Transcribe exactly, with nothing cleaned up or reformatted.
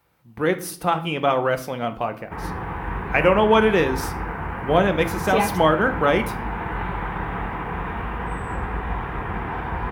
Brits talking about wrestling on podcasts. I don't know what it is. One, it makes it sound yeah. smarter, right?